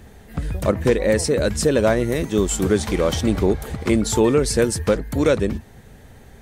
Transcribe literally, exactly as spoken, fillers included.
और फिर ऐसे अदसे लगाए हैं जो सूरज की रोशनी को इन सोलर सेल्स पर पूरा दिन